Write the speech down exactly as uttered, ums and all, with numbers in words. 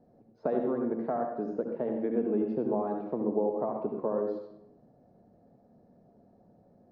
savouring the characters that came vividly to mind from the well-crafted prose.